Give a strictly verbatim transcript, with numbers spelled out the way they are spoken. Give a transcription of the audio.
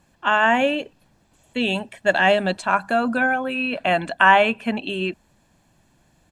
I think that I am a taco girly and I can eat